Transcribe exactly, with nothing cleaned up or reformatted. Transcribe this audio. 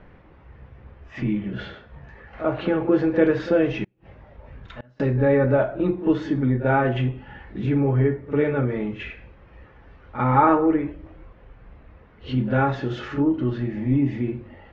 filhos. Aqui é uma coisa interessante, essa ideia da impossibilidade de morrer plenamente. A árvore que dá seus frutos e vive